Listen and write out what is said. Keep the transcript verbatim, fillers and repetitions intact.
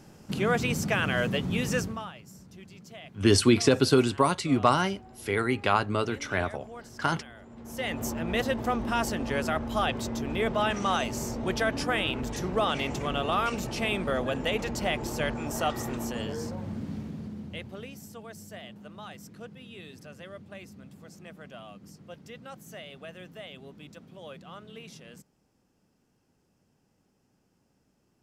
Security scanner that uses mice to detect... This week's episode is brought to you by Fairy Godmother Travel. Cont Scents emitted from passengers are piped to nearby mice, which are trained to run into an alarmed chamber when they detect certain substances. A police source said the mice could be used as a replacement for sniffer dogs, but did not say whether they will be deployed on leashes.